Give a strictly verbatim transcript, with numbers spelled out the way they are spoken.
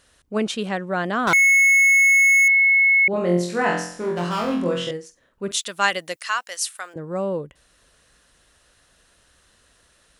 When she had run up, a woman's dress through the holly bushes, which divided the coppice from the road.